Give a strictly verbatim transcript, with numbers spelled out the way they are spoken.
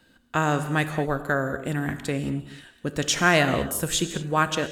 of my coworker interacting with the child so she could watch it